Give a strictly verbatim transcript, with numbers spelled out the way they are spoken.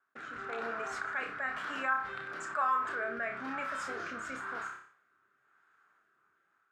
She's been in this crate back here. It's gone through a magnificent consistency.